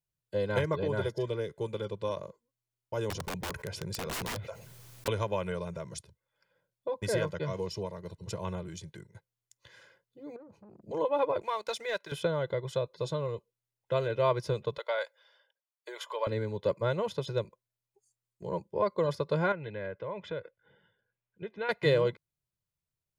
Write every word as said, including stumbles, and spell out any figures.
Ei nähty, ei mä kuuntelin, ei kuuntelin, kuuntelin tota Pajunsekon podcastia, niin siellä sanoi, että oli havainnut jotain tämmöistä. Okay, niin sieltä okay. kaivoin suoraan katsoa tämmöisen analyysin tyngän. Mulla on vähän vaikka, mä oon tässä miettinyt sen aikaa, kun sä oot tota sanonut, Daniel Davidson on totta kai yksi kova nimi, mutta mä en nosta sitä, mun on pakko nostaa toi Hänninen, että onko se, nyt näkee oikein